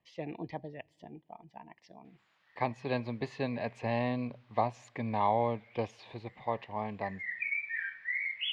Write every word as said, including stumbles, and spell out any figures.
ein bisschen unterbesetzt sind bei unseren Aktionen. Kannst du denn so ein bisschen erzählen, was genau das für Supportrollen dann